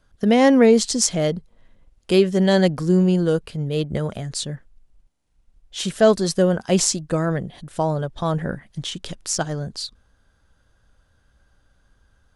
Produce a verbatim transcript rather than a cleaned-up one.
The man raised his head, gave the nun a gloomy look, and made no answer. She felt as though an icy garment had fallen upon her, and she kept silence.